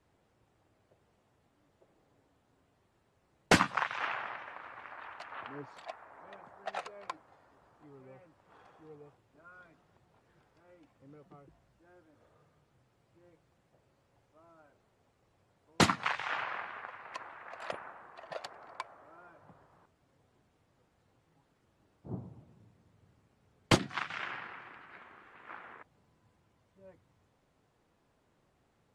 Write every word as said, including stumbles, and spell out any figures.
Miss. You were left. You were left. Nine, eight, aim up high. Seven, six, five, four, five. Six.